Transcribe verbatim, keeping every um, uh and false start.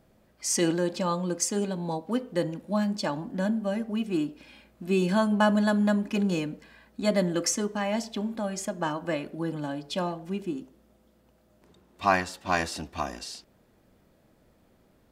Sự lựa chọn luật sư là một quyết định quan trọng đến với quý vị. Vì hơn ba mươi lăm năm kinh nghiệm, gia đình luật sư Pius chúng tôi sẽ bảo vệ quyền lợi cho quý vị. Pius, Pius and Pius.